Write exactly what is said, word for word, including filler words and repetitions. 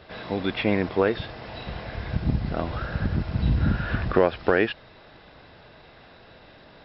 hold the chain in place. So, cross brace.